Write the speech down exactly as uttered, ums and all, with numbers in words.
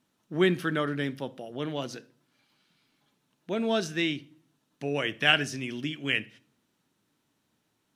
win for Notre Dame football. When was it? When was the, boy, that is an elite win.